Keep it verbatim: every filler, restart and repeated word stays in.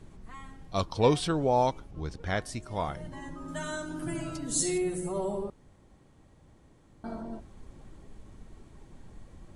A Closer Walk with Patsy Cline.